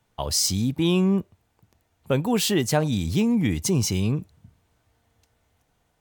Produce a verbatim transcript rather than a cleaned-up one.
好，锡兵。本故事将以英语进行。